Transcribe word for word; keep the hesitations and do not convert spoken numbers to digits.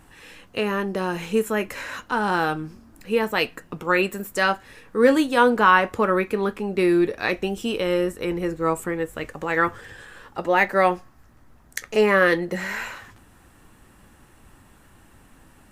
And uh, he's like, um, he has like braids and stuff. Really young guy, Puerto Rican looking dude. I think he is. And his girlfriend is like a black girl. A black girl. And